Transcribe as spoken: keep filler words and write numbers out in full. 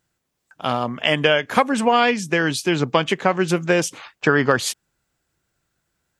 Um, and uh, covers wise, there's there's a bunch of covers of this. Jerry Garcia